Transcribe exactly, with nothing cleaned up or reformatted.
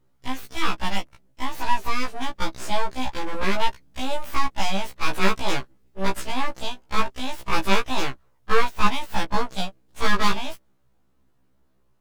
इसके अतिरिक्त इस रिजर्व में पक्षियों की अनुमानित तीन सौ तेईस प्रजातियां, मछलियों की अड़तीस प्रजातियां और सरीसृपों की चौवालीस